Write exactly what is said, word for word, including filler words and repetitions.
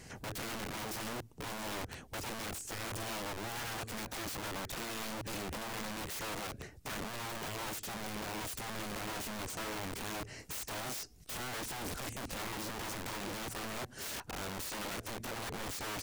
within your housing, when you're within your family, or you're looking at this over time, and you don't want to make sure that that million dollars, two million dollars, three million dollars in your four oh one k stays. Sure, it sounds like a million doesn't really enough for you. Um, so I think that might make sense